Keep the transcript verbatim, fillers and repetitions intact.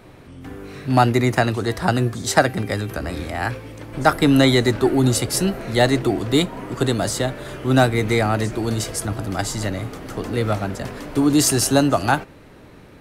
Mandiri thanan ko de thanang bi sarakan ka juk tanang ya dakim na yade to uni section yade to de ko de masya una ge de ang de to uni section na ko de masya jane thot le ba kan ja to de silsilan banga